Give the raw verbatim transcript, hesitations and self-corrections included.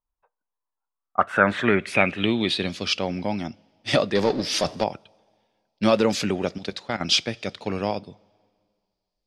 Att sen slå ut Saint Louis i den första omgången, ja, det var ofattbart. Nu hade de förlorat mot ett stjärnspäckat Colorado.